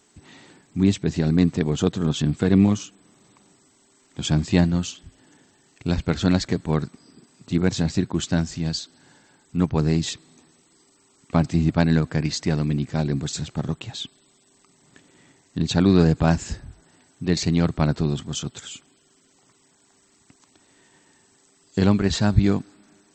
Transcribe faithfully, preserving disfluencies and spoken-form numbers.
muy especialmente vosotros los enfermos, los ancianos, las personas que por diversas circunstancias no podéis participar en la Eucaristía Dominical en vuestras parroquias. El saludo de paz del Señor para todos vosotros. El hombre sabio